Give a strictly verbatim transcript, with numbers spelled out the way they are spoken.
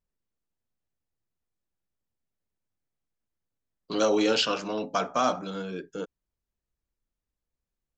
Ah oui, un changement palpable, hein.